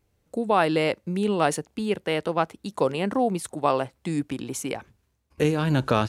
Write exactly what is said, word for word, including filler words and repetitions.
kuvailee, millaiset piirteet ovat ikonien ruumiskuvalle tyypillisiä. Ei ainakaan